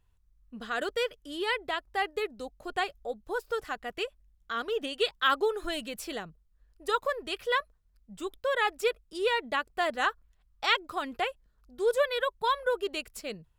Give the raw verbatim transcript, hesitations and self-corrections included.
ভারতের ইআর ডাক্তারদের দক্ষতায় অভ্যস্ত থাকাতে আমি রেগে আগুন হয়ে গেছিলাম যখন দেখলাম যুক্তরাজ্যের ইআর ডাক্তাররা এক ঘন্টায় দুজনেরও কম রোগী দেখছেন।